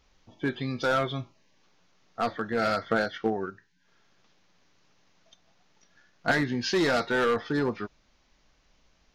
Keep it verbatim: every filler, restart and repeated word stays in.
fifteen thousand. I forgot I fast forward. As you can see out there, our fields are